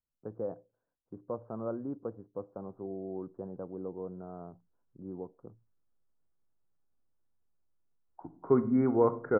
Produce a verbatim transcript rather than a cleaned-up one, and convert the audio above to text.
Perché si spostano da lì, poi si spostano sul pianeta quello con eh, gli Ewok. Co- con gli Ewok